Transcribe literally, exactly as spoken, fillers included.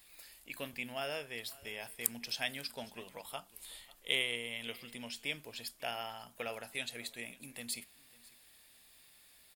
y continuada desde hace muchos años con Cruz Roja. Eh, en los últimos tiempos esta colaboración se ha visto intensificada